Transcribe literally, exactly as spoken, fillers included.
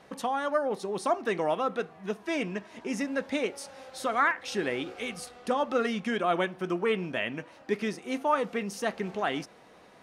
tyre or, or something or other, but the fin is in the pits. So actually, it's doubly good I went for the win then, because if I had been second place,